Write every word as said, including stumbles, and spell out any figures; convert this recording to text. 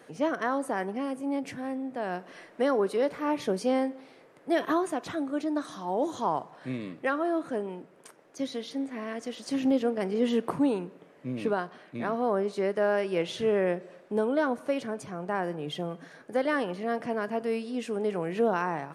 你像 Elsa， 你看她今天穿的，没有，我觉得她首先，那个 Elsa 唱歌真的好好，嗯，然后又很，就是身材啊，就是就是那种感觉，就是 Queen，、嗯、是吧、嗯？然后我就觉得也是能量非常强大的女生。我在亮颖身上看到她对于艺术那种热爱啊。